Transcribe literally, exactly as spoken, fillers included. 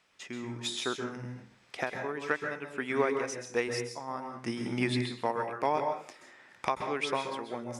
to certain categories recommended for you. I guess it's based on the music you've already bought. Popular songs are ones